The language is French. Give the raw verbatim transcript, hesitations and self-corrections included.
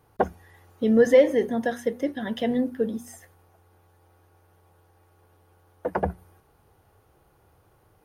Mais Moses est intercepté par un camion de police.